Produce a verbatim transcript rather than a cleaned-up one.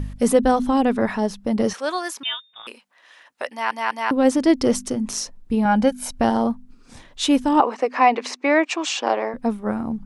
Isabel thought of her husband as little as Muley, but now, now, now he was at a distance, beyond its spell. She thought with a kind of spiritual shudder of Rome.